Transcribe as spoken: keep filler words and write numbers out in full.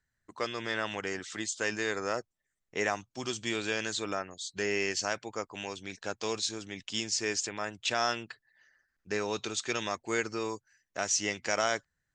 Fue cuando me enamoré del freestyle de verdad. Eran puros videos de venezolanos, de esa época como dos mil catorce, dos mil quince, este man Chang, de otros que no me acuerdo, así en Caracas.